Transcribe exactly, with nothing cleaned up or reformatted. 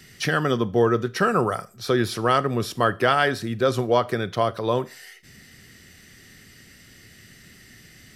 chairman of the board of the Turnaround. So you surround him with smart guys. He doesn't walk in and talk alone.